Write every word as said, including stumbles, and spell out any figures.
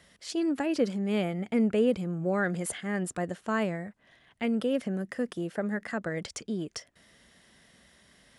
She invited him in and bade him warm his hands by the fire, and gave him a cookie from her cupboard to eat.